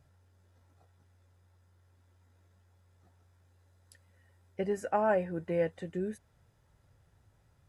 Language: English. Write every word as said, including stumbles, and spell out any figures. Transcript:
It is I who dared to do so.